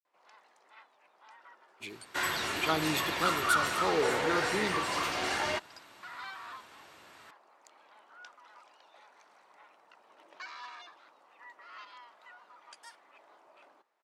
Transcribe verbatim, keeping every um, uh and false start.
Chinese dependence on coal, European dependence.